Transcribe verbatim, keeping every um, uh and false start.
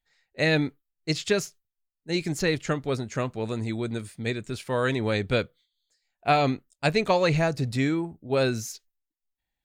And it's just, now you can say if Trump wasn't Trump, well, then he wouldn't have made it this far anyway. But um, I think all he had to do was